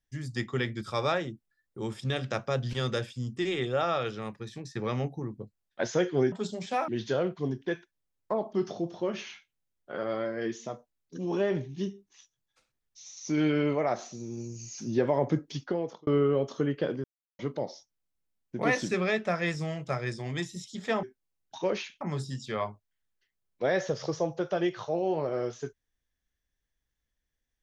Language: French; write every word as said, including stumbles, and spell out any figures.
juste des collègues de travail. Et au final, tu n'as pas de lien d'affinité. Et là, j'ai l'impression que c'est vraiment cool, quoi. Ah, c'est vrai qu'on est Un peu son chat. mais je dirais même qu'on est peut-être un peu trop proche. Euh, et ça pourrait vite se, voilà, se- y avoir un peu de piquant entre, entre les cas, je pense. C'est Ouais, c'est possible. vrai, t'as raison, t'as raison. Mais c'est ce qui fait un Proche, charme aussi, tu vois. ouais, ça se ressent peut-être à l'écran. Euh, c'est